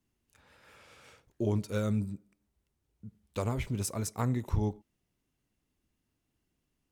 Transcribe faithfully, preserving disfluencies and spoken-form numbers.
Und ähm, dann habe ich mir das alles angeguckt.